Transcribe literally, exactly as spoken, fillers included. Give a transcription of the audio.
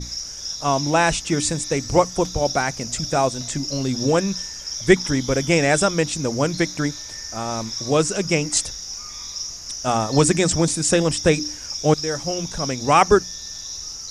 Um, last year, since they brought football back in two thousand two, only one victory. But again, as I mentioned, the one victory um, was against uh, was against Winston-Salem State on their homecoming. Robert